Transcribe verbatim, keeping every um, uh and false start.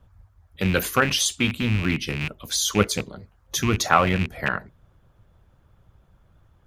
in the French-speaking region of Switzerland to Italian parent.